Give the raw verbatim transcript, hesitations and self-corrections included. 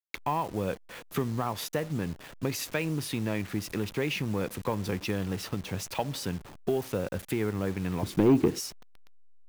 artwork from Ralph Steadman, most famously known for his illustration work for gonzo journalist Hunter S. Thompson, author of Fear and Loathing in Las Vegas.